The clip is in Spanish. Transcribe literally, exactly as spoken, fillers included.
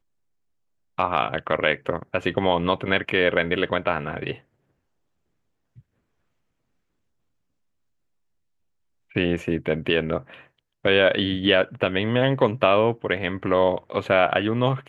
Ajá, correcto. Así como no tener que rendirle cuentas a nadie. Sí, sí, te entiendo. Oye, y ya también me han contado, por ejemplo, o sea, hay unos